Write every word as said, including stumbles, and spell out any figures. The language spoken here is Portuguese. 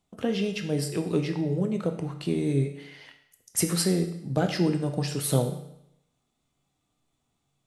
pra gente, mas eu, eu digo única porque se você bate o olho na construção,